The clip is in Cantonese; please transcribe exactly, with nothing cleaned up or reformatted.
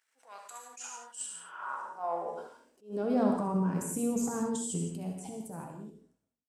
過東涌茶路見到有個賣燒番薯嘅車仔